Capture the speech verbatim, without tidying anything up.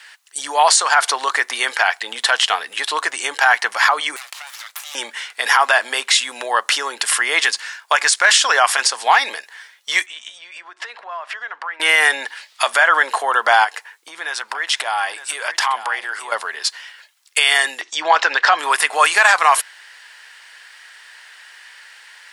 You also have to look at the impact, and you touched on it. You have to look at the impact of how you team and how that makes you more appealing to free agents, like especially offensive linemen. You, you you would think, well, if you're going to bring in a veteran quarterback, even as a bridge guy, a, bridge a Tom Brady or whoever it is, and you want them to come, you would think, well, you got to have an off.